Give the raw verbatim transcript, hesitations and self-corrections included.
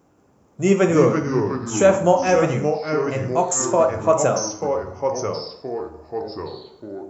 Niven Road, Road Strathmore, Strathmore Avenue, Avenue, and Oxford Hotel. Oxford Hotel.